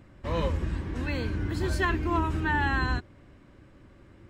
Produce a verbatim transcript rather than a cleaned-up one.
اوه وي باش نشاركوهم